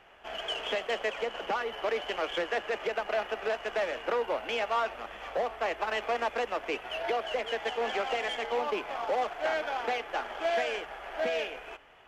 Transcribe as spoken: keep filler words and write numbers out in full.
šezdeset jedan, da, iskorišteno, šezdeset jedan prema četrdeset devet, drugo, nije važno, ostaje dvanaest poena prednosti, još deset sekundi, još devet sekundi, osam, sedam, šest, pet,